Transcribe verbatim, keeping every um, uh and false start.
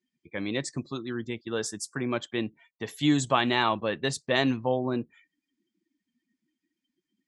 I mean, it's completely ridiculous. It's pretty much been diffused by now, but this Ben Volin